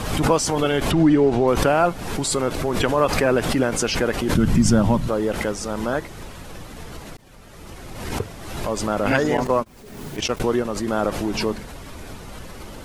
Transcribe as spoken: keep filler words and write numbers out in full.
Tudjuk azt mondani, hogy túl jó voltál, huszonöt pontja maradt, kell egy kilences kerekítő, tizenhatra érkezzen meg. Az már a helyén van, és akkor jön az imára kulcsod.